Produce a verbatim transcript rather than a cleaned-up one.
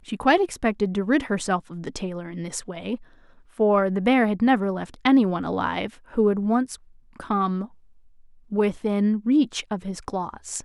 She quite expected to rid herself of the tailor in this way, for the bear had never left anyone alive who had once come within reach of his claws.